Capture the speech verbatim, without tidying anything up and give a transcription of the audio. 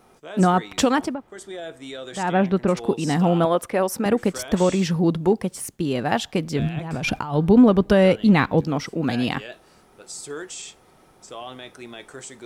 No a čo na teba dávaš do trošku iného umeleckého smeru, keď tvoríš hudbu, keď spievaš, keď dávaš album, lebo to je iná odnož umenia.